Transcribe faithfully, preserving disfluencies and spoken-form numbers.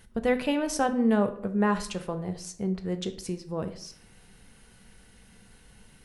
But there came a sudden note of masterfulness into the gypsy's voice.